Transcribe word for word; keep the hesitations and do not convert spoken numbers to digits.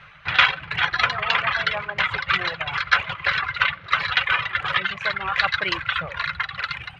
Inauna ko yung laman ng sikmura. Medyo sa mga kapritsyo.